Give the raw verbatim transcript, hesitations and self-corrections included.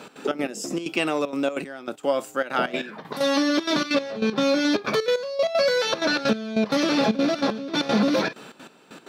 So I'm going to sneak in a little note here on the twelfth fret high E.